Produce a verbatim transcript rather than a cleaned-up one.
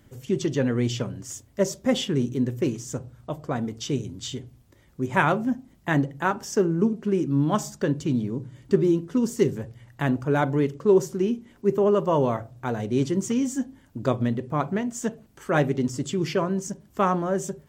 future generations, especially in the face of climate change. We have and absolutely must continue to be inclusive and collaborate closely with all of our allied agencies, government departments, private institutions, farmers,